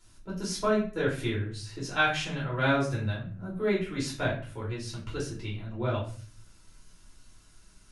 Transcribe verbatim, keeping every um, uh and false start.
But despite their fears, his action aroused in them a great respect for his simplicity and wealth.